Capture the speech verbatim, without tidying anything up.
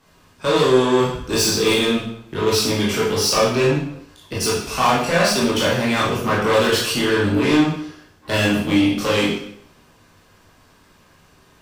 Hello, this is Aiden. You're listening to Triple Sugden. It's a podcast in which I hang out with my brothers Kieran and Liam, and we play